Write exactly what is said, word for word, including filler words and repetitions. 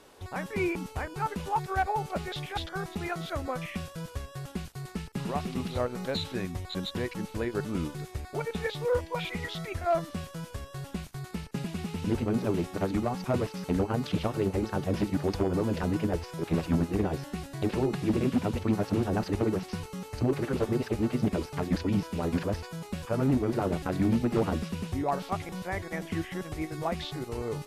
I mean, I'm not a flopper at all, but this just hurts me on so much. Rock moves are the best thing, since they can flavor move. What is this lure plushie you speak of? Lucky bones only, but as you grasp her wrists, in your hands she sharply inhales and tenses you towards for a moment and reconnects, looking at you with living eyes. Enthralled, you begin to poke between her smooth and now slippery wrists. Small flickers of red escape Lucy's nipples as you squeeze while you thrust. Her moaning grows louder as you lead with your hands. You are a fucking faggot and you shouldn't even like Scootaloo.